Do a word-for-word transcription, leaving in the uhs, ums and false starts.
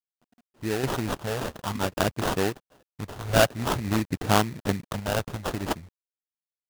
We also use host on that episode, which is that recently become an American citizen.